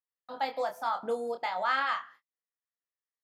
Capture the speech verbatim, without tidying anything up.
ต้องไปตรวจสอบดู แต่ว่า